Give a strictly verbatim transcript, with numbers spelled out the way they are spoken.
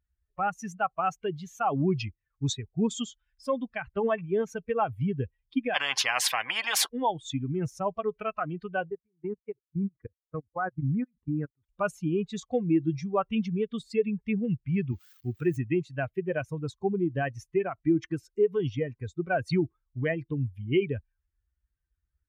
Passes da pasta de saúde. Os recursos são do cartão Aliança pela Vida, que garante às famílias um auxílio mensal para o tratamento da dependência química. São quase mil e quinhentos pacientes com medo de o atendimento ser interrompido. O presidente da Federação das Comunidades Terapêuticas Evangélicas do Brasil, Wellington Vieira,